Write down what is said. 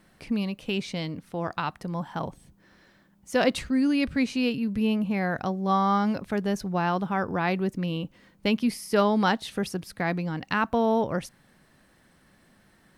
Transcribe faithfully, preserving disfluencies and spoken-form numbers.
communication for optimal health. So I truly appreciate you being here along for this Wild Heart ride with me. Thank you so much for subscribing on Apple or